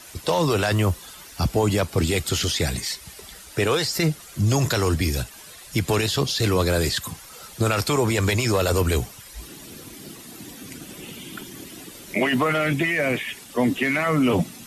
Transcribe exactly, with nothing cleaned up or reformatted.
todo el año apoya proyectos sociales, pero este nunca lo olvida y por eso se lo agradezco. Don Arturo, bienvenido a la W. Muy buenos días, ¿con quién hablo?